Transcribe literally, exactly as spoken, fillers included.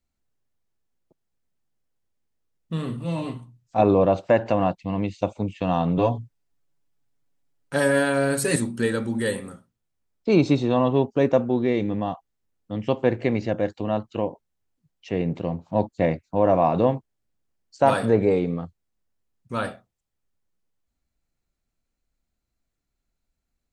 Mm, mm. Allora, aspetta un attimo, non mi sta funzionando. Eh, sei su Play Taboo Game? Sì, sì, sì, sono su Play Taboo Game, ma non so perché mi si è aperto un altro centro. Ok, ora vado. Start Vai, the game. vai.